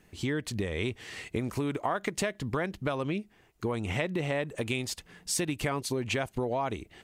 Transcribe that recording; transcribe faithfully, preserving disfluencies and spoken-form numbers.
Here today include architect Brent Bellamy going head-to-head against City Councillor Jeff Brawadi.